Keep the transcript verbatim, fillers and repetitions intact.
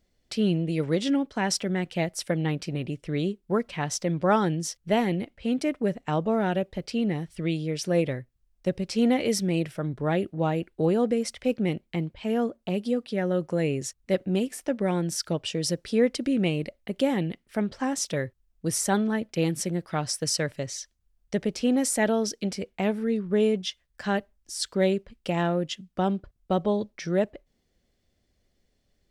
The original plaster maquettes from nineteen eighty-three were cast in bronze, then painted with Alborada patina three years later. The patina is made from bright white oil-based pigment and pale egg yolk yellow glaze that makes the bronze sculptures appear to be made, again, from plaster, with sunlight dancing across the surface. The patina settles into every ridge, cut, scrape, gouge, bump, bubble, drip,